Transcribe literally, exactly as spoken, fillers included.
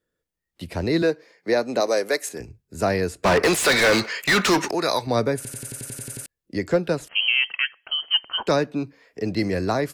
Die Kanäle werden dabei wechseln, sei es bei Instagram, YouTube oder auch mal bei F Ihr könnt das gestalten, indem ihr live